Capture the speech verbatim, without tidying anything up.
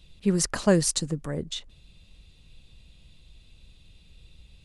He was close to the bridge.